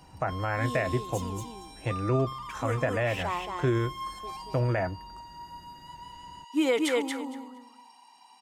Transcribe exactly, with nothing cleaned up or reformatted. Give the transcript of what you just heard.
ฝันมาตั้งแต่ที่ผมเห็นรูปเขาตั้งแต่แรกอะคือตรงแหลม